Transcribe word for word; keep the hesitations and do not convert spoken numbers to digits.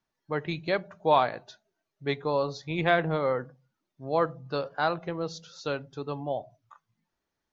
But he kept quiet, because he had heard what the alchemist said to the monk.